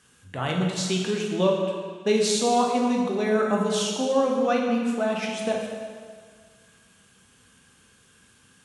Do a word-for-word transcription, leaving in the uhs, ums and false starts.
Diamond seekers looked. They saw in the glare of a score of lightning flashes that